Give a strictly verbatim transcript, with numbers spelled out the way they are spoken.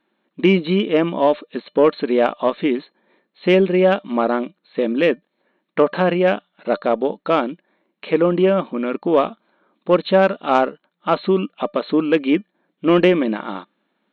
D G M of sports ᱨᱮᱭᱟᱜ office ᱥᱮᱞ ᱨᱮᱭᱟᱜ ᱢᱟᱨᱟᱝ ᱥᱮᱢᱞᱮᱫ ᱴᱚᱴᱷᱟ ᱨᱮᱭᱟᱜ ᱨᱟᱠᱟᱵᱚᱜ ᱠᱟᱱ ᱠᱷᱮᱞᱳᱰᱤᱭᱟᱹ ᱦᱩᱱᱟᱹᱨ ᱠᱚᱣᱟᱜ ᱯᱚᱨᱪᱟᱨ ᱟᱨ ᱟᱹᱥᱩᱞ ᱟᱹᱯᱟᱹᱥᱩᱞ ᱞᱟᱹᱜᱤᱫ ᱱᱚᱸᱰᱮ ᱢᱮᱱᱟᱜᱼᱟ ᱾